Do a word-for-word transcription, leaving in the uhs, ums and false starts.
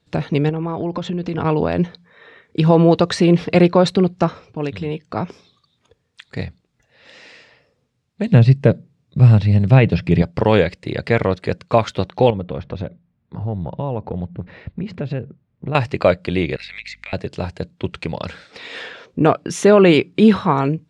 nimenomaan ulkosynnytin alueen ihomuutoksiin erikoistunutta poliklinikkaa. Okei. Okay. Mennään sitten vähän siihen väitöskirjaprojektiin ja kerroitkin, että kaksituhattakolmetoista se homma alkoi, mutta mistä se lähti kaikki liikkeelle? Miksi päätit lähteä tutkimaan? No se oli ihan